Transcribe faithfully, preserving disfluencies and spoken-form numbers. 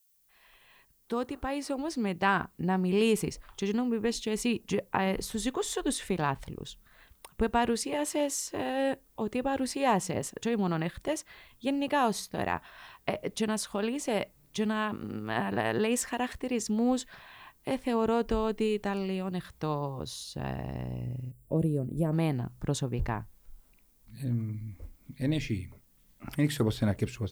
Το ότι πάεις όμως μετά να μιλήσεις, και εκείνο που είπες και εσύ, στους δικούς σου τους φιλάθλους, που παρουσίασες ε, ότι παρουσίασες, και όχι μόνο εχθές, γενικά ως τώρα, ε, και να ασχολείσαι και να ε, λέεις χαρακτηρισμούς, ε, θεωρώ το ότι ήταν λίγο εκτός ε, ορίων, για μένα προσωπικά. Δεν έχει, δεν ξέρω πώς να αρκέψω